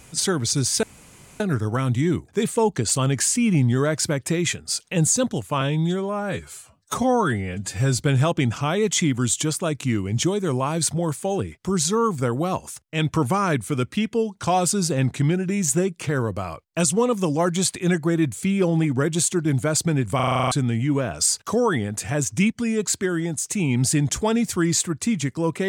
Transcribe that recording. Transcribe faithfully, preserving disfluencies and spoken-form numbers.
services centered around you. They focus on exceeding your expectations and simplifying your life. Corient has been helping high achievers just like you enjoy their lives more fully, preserve their wealth, and provide for the people, causes, and communities they care about. As one of the largest integrated fee-only registered investment advisors in the U S, Corient has deeply experienced teams in twenty-three strategic locations.